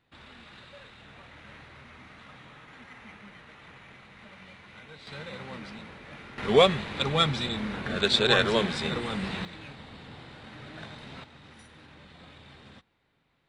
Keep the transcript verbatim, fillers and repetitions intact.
روام روام زين. هذا شارع روام زين.